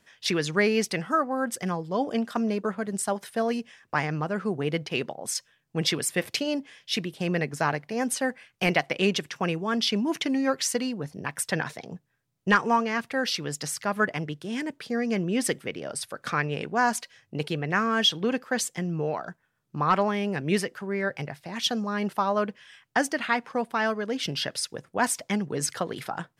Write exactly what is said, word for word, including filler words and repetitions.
She was raised, in her words, in a low-income neighborhood in South Philly by a mother who waited tables. When she was fifteen, she became an exotic dancer, and at the age of twenty-one, she moved to New York City with next to nothing. Not long after, she was discovered and began appearing in music videos for Kanye West, Nicki Minaj, Ludacris, and more. Modeling, a music career, and a fashion line followed, as did high-profile relationships with West and Wiz Khalifa.